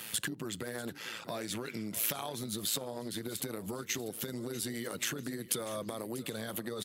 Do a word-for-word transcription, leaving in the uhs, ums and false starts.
Cooper's band. Uh, he's written thousands of songs. He just did a virtual Thin Lizzy uh, tribute uh, about a week and a half ago.